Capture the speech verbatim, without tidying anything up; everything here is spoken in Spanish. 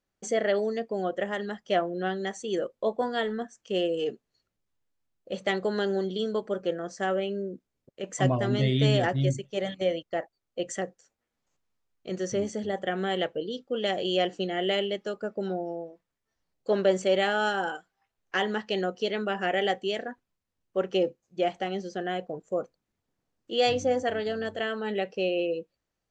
se reúne con otras almas que aún no han nacido o con almas que están como en un limbo porque no saben como a dónde ir y exactamente a qué así. se quieren dedicar. Exacto. Entonces esa es la trama de la película y al final a él le toca como convencer a almas que no quieren bajar a la tierra porque ya están en su zona de confort. Y ahí se desarrolla una trama en la que